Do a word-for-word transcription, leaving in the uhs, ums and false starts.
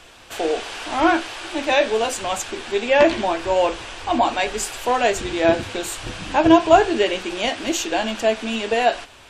four. Alright, okay, well that's a nice quick video. My god, I might make this Friday's video because I haven't uploaded anything yet, and this should only take me about